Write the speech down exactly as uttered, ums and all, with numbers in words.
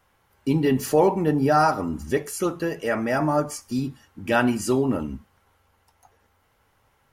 In den folgenden Jahren wechselte er mehrmals die Garnisonen.